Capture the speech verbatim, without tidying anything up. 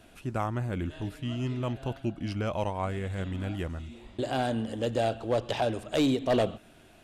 في دعمها للحوثيين لم تطلب إجلاء رعاياها من اليمن. الآن لدى قوات التحالف أي طلب